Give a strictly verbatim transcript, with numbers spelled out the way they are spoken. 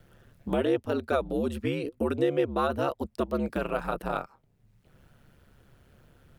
बड़े फल का बोझ भी उड़ने में बाधा उत्तपन कर रहा था।